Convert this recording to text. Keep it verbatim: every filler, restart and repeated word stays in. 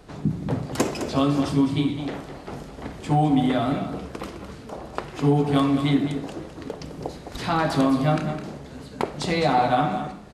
전주희, 조미연, 조경길, 차정현, 최아람,